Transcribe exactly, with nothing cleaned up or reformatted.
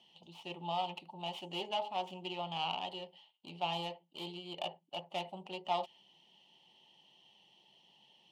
do ser humano, que começa desde a fase embrionária e vai a- ele a- até completar